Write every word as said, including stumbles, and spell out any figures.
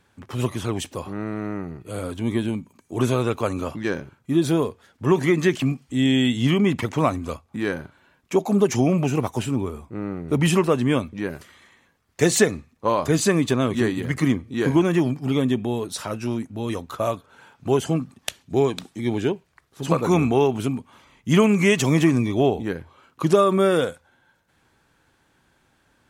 부드럽게 살고 싶다. 음. 예, 좀 이렇게 좀 오래 살아야 될 거 아닌가. 예. 이래서 물론 그게 이제 김, 이 이름이 백 퍼센트는 아닙니다. 예. 조금 더 좋은 부수로 바꿔 쓰는 거예요. 음. 그러니까 미술로 따지면 예. 대생, 어. 대생 있잖아요. 예, 예. 밑그림. 예. 그거는 이제 우리가 이제 뭐 사주, 뭐 역학, 뭐 손, 뭐 이게 뭐죠? 손금, 뭐 무슨 뭐 이런 게 정해져 있는 거고. 예. 그 다음에